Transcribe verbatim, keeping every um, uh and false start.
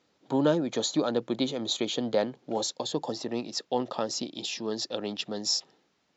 Brunei, which was still under British administration then, was also considering its own currency issuance arrangements.